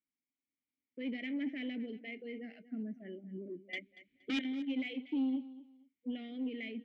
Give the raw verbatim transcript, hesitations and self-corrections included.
कोई गरम मसाला बोलता है, कोई अक्खा मसाला बोलता है। लौंग, इलायची लौंग, इलायची